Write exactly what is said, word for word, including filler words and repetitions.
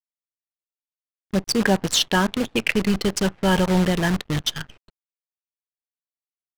Dazu gab es staatliche Kredite zur Förderung der Landwirtschaft.